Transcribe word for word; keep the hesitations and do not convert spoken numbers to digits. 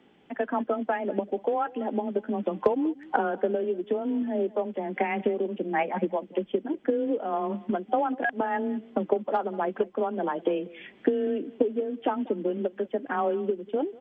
cái không trong tay là một cuộc quát là một từ không tổng cúng từ lời dù chốn hay trong tràng ca chơi rung chừng này thì bọn tôi chuyện nó cứ mình toan các ban tổng cúng đó là bài cực con là lại thì cứ tự nhiên trong chừng bên lực chân ao dù chốn